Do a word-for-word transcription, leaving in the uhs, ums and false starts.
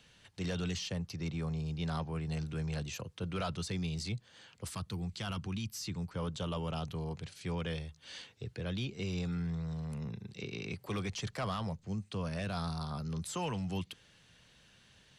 degli adolescenti dei rioni di Napoli nel duemiladiciotto. È durato sei mesi, l'ho fatto con Chiara Polizzi, con cui avevo già lavorato per Fiore e per Ali, e, e quello che cercavamo appunto era non solo un volto